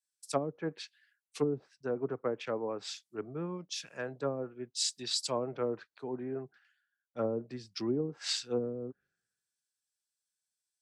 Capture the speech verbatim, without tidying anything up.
started. First, the gutta percha was removed, and uh, with the standard Korean, uh, these drills uh,